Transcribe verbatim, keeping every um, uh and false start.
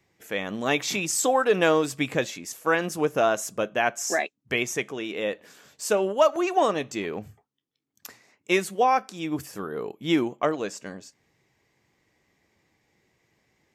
fan. Like, she sort of knows because she's friends with us, but that's right. basically it. So what we want to do is walk you through, you, our listeners,